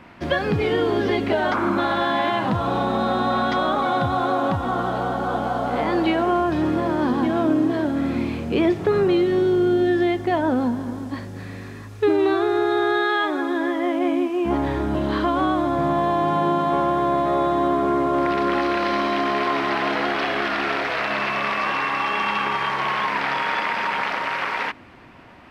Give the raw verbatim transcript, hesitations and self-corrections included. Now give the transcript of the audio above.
The music of my heart, and your love, your love is the music of